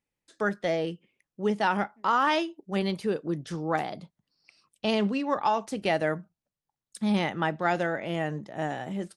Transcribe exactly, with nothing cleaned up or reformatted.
birthday without her. I went into it with dread, and we were all together, and my brother and uh, his